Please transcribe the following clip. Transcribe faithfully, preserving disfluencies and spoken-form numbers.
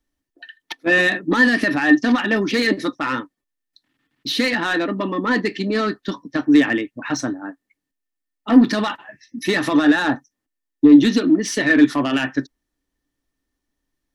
فماذا تفعل؟ تضع له شيئا في الطعام. الشيء هذا ربما مادة كيميائية تقضي عليه، وحصل هذا. أو تضع فيها فضلات، لأن جزء من السحر الفضلات